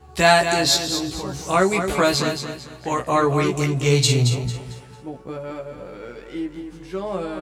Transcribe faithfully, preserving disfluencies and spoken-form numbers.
That is so important. Are we present or are we engaging? Bon, euh, et beaucoup de gens... Euh